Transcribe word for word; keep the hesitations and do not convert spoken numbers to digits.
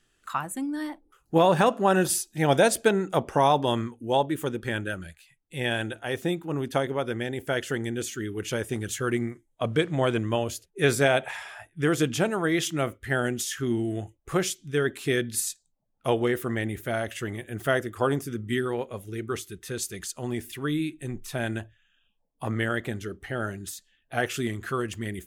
causing that? Well, help one is, you know, that's been a problem well before the pandemic. And I think when we talk about the manufacturing industry, which I think is hurting a bit more than most, is that there's a generation of parents who push their kids away from manufacturing. In fact, according to the Bureau of Labor Statistics, only three in ten Americans or parents actually encourage manufacturing.